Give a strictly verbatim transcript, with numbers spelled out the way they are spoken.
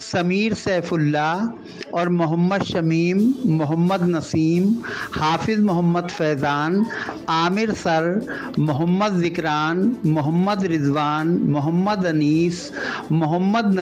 समीर सैफुल्लाह और मोहम्मद शमीम, मोहम्मद नसीम, हाफिज़ मोहम्मद फैज़ान, आमिर सर, मोहम्मद ज़िक्रान, मोहम्मद रिजवान, मोहम्मद अनीस, मोहम्मद